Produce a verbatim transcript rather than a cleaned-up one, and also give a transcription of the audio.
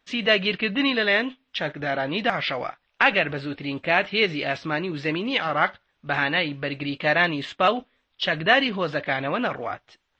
سی داگیرکردنی لەلایەن چەکدارانی داعشەوە. ئەگەر بە زووترین کات هێزی ئاسمانی و زەمینی عێراق بەهانای بەرگریکارانی سوپا و چەکداری هۆزەکانەوە نەڕوات.